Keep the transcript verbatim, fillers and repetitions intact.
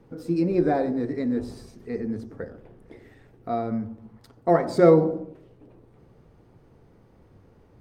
I don't see any of that in this in this, in this prayer. Um, all right, so